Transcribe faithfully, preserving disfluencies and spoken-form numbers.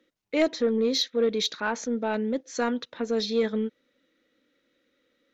Irrtümlich wurde die Straßenbahn mitsamt Passagieren